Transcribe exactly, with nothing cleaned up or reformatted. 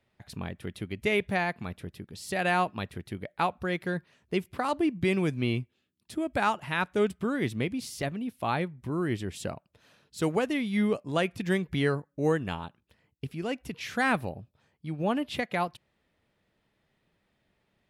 my Tortuga Day Pack, my Tortuga Set Out, my Tortuga Outbreaker. They've probably been with me to about half those breweries, maybe seventy-five breweries or so. So whether you like to drink beer or not, if you like to travel, you want to check out